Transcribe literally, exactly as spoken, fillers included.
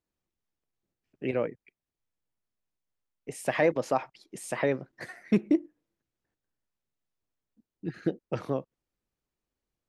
ايه رأيك؟ السحابة صاحبي، السحابة.